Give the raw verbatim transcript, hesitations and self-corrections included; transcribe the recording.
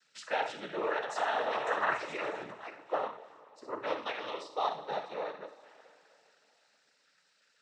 scratching the door outside, like trying to get open, like, bump. So we're building like a little spot in the backyard.